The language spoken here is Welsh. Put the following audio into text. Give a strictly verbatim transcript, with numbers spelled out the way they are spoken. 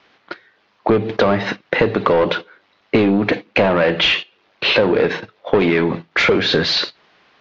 Gwibdaith pibgod, uwd garej, llywydd, hoyw, trowsus.